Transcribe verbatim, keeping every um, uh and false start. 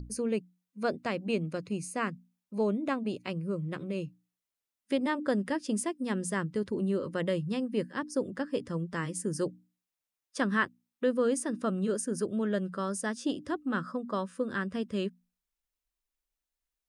du lịch, vận tải biển và thủy sản, vốn đang bị ảnh hưởng nặng nề. Việt Nam cần các chính sách nhằm giảm tiêu thụ nhựa và đẩy nhanh việc áp dụng các hệ thống tái sử dụng. Chẳng hạn, đối với sản phẩm nhựa sử dụng một lần có giá trị thấp mà không có phương án thay thế.